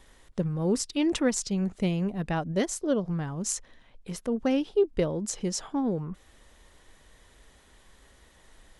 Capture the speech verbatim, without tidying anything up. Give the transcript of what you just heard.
The most interesting thing about this little mouse is the way he builds his home.